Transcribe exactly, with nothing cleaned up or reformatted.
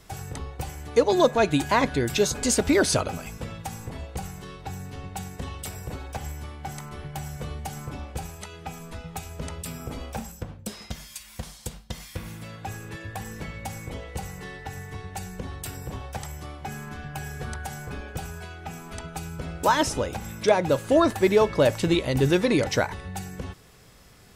It will look like the actor just disappears suddenly. Lastly, drag the fourth video clip to the end of the video track.